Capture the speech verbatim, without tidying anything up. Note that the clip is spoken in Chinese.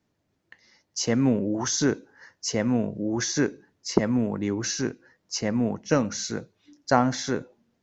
前母吴氏、前母吴氏、前母刘氏、前母郑氏、张氏。